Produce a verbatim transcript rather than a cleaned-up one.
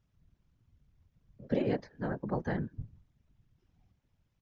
Привет, давай поболтаем.